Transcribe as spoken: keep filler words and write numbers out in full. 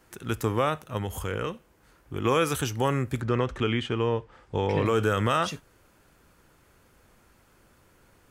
לטובת המוכר, ולא איזה חשבון פקדונות כללי שלו, או כן. לא יודע מה. ש...